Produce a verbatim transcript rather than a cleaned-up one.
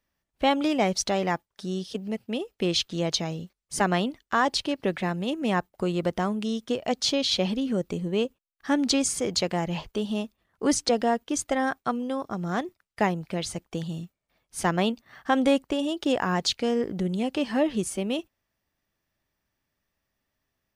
Family life style آپ کی خدمت میں پیش کیا جائے۔ سامعین، آج کے پروگرام میں میں آپ کو یہ بتاؤں گی کہ اچھے شہری ہوتے ہوئے ہم جس جگہ رہتے ہیں اس جگہ کس طرح امن و امان قائم کر سکتے ہیں۔ سامعین، ہم دیکھتے ہیں کہ آج کل دنیا کے ہر حصے میں